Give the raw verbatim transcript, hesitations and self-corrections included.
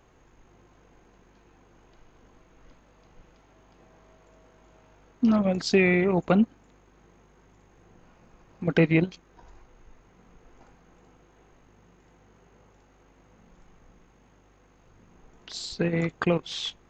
Now I'll say open material. Say close.